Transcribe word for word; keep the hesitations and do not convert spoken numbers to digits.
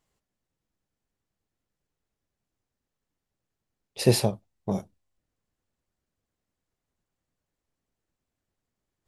C'est ça. Ouais.